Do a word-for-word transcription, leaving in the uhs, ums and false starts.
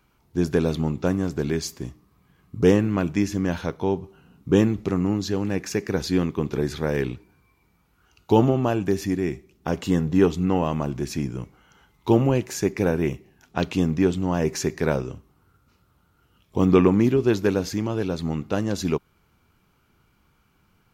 desde las montañas del este. Ven, maldíceme a Jacob, ven, pronuncia una execración contra Israel. ¿Cómo maldeciré a quien Dios no ha maldecido? ¿Cómo execraré a quien Dios no ha execrado? Cuando lo miro desde la cima de las montañas y lo